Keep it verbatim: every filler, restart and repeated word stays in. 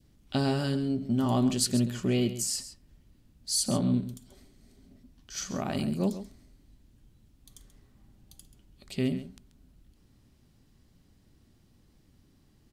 And now I'm just going to create some triangle. Okay.